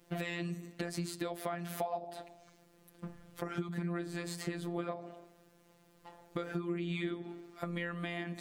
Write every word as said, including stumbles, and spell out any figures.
Then does he still find fault? For who can resist his will? But who are you, a mere man,